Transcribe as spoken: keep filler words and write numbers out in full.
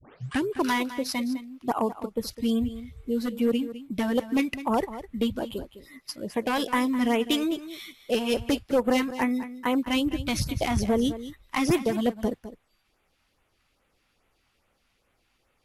Run command to send the output to screen, use it during development or debugging. So if at all I am writing a big program and I am trying to test it as well as a developer,